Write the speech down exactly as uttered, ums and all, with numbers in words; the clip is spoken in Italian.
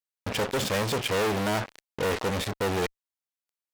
in un certo senso c'è una, eh, come si può dire,